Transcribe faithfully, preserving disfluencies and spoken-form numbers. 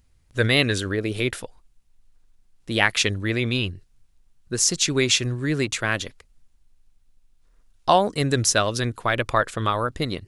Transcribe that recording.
The man is really hateful. The action really mean. The situation really tragic. All in themselves and quite apart from our opinion.